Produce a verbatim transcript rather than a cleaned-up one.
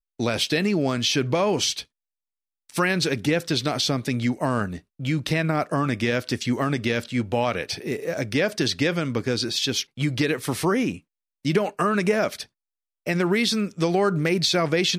lest anyone should boast. Friends, a gift is not something you earn. You cannot earn a gift. If you earn a gift, you bought it. A gift is given because it's just, you get it for free. You don't earn a gift. And the reason the Lord made salvation